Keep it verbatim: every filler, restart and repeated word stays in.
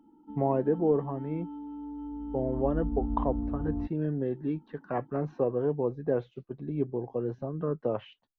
مائده برهانی به عنوان کاپیتان تیم ملی که قبلا سابقه بازی در سوپرلیگ بلغارستان را داشت